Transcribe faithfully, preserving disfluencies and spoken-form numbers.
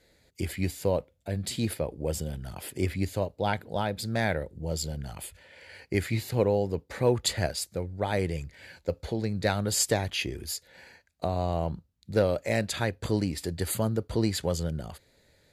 if you thought Antifa wasn't enough, if you thought Black Lives Matter wasn't enough, if you thought all the protests, the rioting, the pulling down of statues, um, the anti-police, the defund the police wasn't enough,